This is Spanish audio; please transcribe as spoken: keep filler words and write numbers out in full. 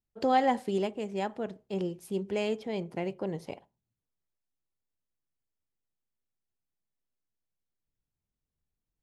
toda la fila que sea por el simple hecho de entrar y conocer.